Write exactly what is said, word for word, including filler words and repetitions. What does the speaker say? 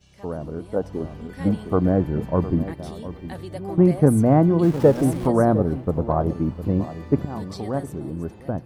parameters such as beats per measure or beat count. We need to manually set these parameters for the body beat sync to count correctly in respect